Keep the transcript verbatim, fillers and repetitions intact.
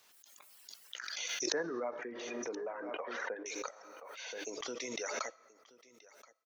He then ravaged the land of Seneca, including their capital,